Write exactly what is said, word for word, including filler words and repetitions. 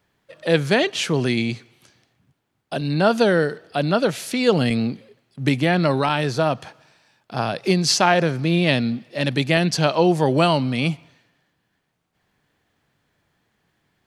eventually, another another feeling began to rise up uh, inside of me, and, and it began to overwhelm me.